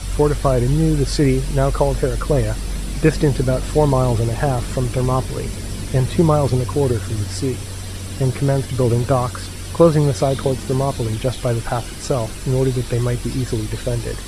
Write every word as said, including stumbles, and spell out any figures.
fortified anew the city now called Heraclea, distant about four miles and a half from Thermopylae, and two miles and a quarter from the sea, and commenced building docks, closing the side towards Thermopylae just by the pass itself, in order that they might be easily defended.